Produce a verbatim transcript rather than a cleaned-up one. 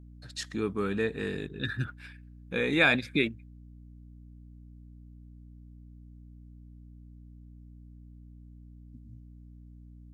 çıkıyor böyle. E, e, yani şey,